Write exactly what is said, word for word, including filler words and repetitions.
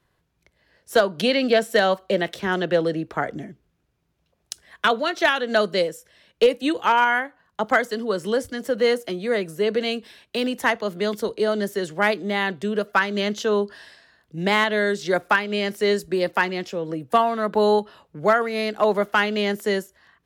So getting yourself an accountability partner. I want y'all to know this. If you are a person who is listening to this and you're exhibiting any type of mental illnesses right now due to financial matters, your finances, being financially vulnerable, worrying over finances,